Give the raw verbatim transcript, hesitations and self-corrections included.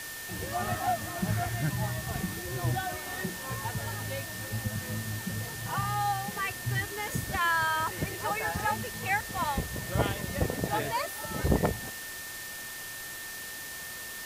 Oh my goodness, uh, enjoy yourself, be careful. Goodness.